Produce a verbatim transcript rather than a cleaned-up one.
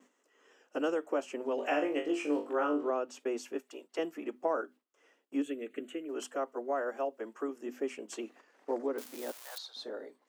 Another question, will adding additional ground rod space fifteen, ten feet apart using a continuous copper wire help improve the efficiency, or would it be unnecessary?